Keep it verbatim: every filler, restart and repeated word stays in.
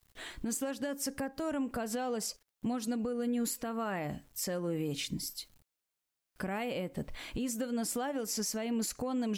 наслаждаться которым, казалось, можно было не уставая целую вечность. Край этот издавна славился своим исконным